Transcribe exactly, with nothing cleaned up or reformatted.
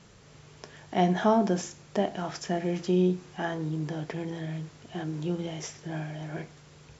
and how the state of strategy and in the general and U S